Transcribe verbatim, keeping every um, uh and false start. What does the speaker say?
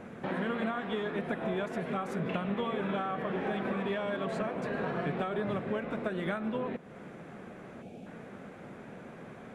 Primero que nada, que esta actividad se está asentando en la Facultad de Ingeniería de la U S A C H, está abriendo las puertas, está llegando.